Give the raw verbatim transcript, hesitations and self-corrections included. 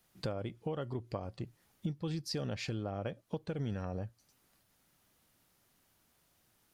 o raggruppati, in posizione ascellare o terminale.